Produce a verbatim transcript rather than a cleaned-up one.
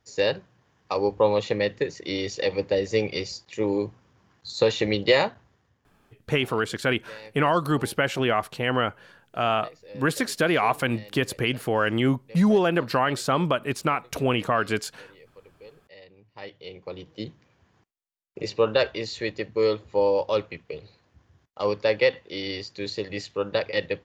sell. Our promotion methods is advertising is through social media. Pay for Ristic Study. In our group, especially off camera, uh, Ristic Study often gets paid for, and you, you will end up drawing some, but it's not twenty cards. It's and high in quality. This product is suitable for all people. Our target is to sell this product at the